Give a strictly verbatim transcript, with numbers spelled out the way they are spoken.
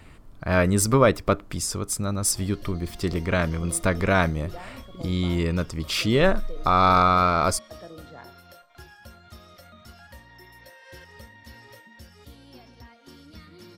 Не забывайте подписываться на нас в Ютубе, в Телеграме, в Инстаграме и на Твиче. А...